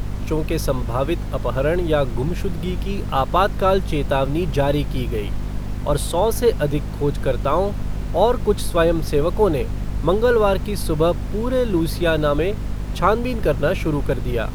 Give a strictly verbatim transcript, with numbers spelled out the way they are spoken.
बच्चों के संभावित अपहरण या गुमशुदगी की आपातकाल चेतावनी जारी की गई और सौ से अधिक खोजकर्ताओं और कुछ स्वयंसेवकों ने मंगलवार की सुबह पूरे लुइसियाना में छानबीन करना शुरू कर दिया।